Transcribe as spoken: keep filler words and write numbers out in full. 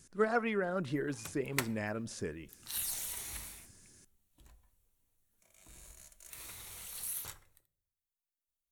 The gravity around here is the same as in Atom City.